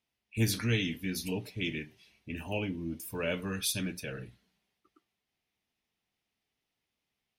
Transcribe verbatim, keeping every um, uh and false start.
His grave is located in Hollywood Forever Cemetery.